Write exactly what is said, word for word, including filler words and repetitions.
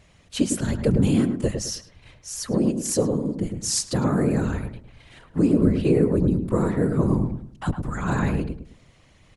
She's like Amanthus, sweet-souled and starry-eyed. We were here when you brought her home, a bride.